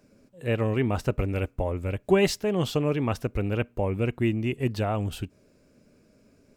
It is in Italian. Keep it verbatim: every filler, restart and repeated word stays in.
erano rimaste a prendere polvere. Queste non sono rimaste a prendere polvere, quindi è già un successo.